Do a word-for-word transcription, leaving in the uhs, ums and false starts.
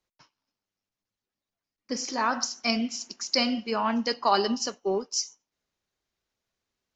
The slab's ends extend beyond the column supports.